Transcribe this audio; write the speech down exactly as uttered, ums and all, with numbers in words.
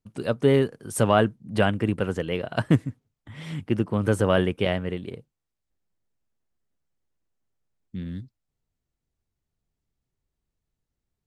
तो अब तो ये सवाल जानकर ही पता चलेगा कि तू कौन सा सवाल लेके आया मेरे लिए। हम्म।